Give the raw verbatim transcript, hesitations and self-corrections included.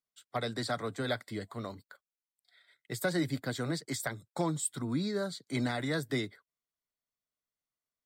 para el desarrollo de la actividad económica. Estas edificaciones están construidas en áreas de